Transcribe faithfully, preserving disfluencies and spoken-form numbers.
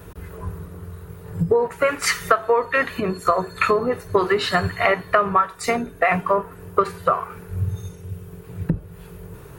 Buffels supported himself through his position at the Merchant Bank of Boston.